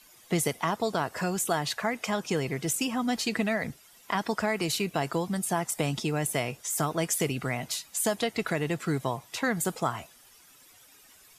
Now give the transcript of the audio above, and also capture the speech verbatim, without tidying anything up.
Visit apple.co slash card calculator to see how much you can earn. Apple Card issued by Goldman Sachs Bank U S A, Salt Lake City branch. Subject to credit approval. Terms apply.